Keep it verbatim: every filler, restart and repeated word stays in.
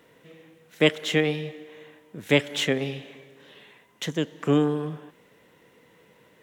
Victory, victory to the groom.